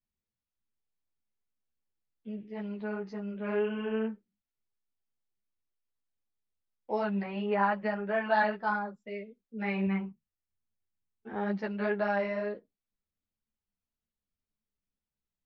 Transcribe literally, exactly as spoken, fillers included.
General general. और नहीं यार, जनरल डायर कहाँ से। नहीं नहीं। General Dyer.